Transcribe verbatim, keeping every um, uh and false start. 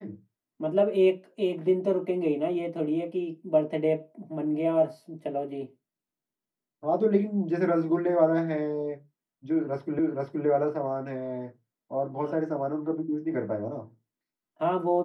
मतलब एक एक दिन तो रुकेंगे ही ना, ये थोड़ी है कि बर्थडे मन गया और चलो जी। हाँ तो लेकिन जैसे रसगुल्ले वाला है, जो रसगुल्ले रसगुल्ले वाला सामान है और बहुत हाँ सारे सामानों का भी यूज नहीं कर पाएगा ना। हाँ वो